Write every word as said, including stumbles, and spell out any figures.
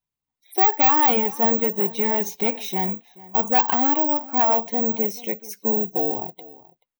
Suck-I is under the jurisdiction of the Ottawa-Carleton District School Board.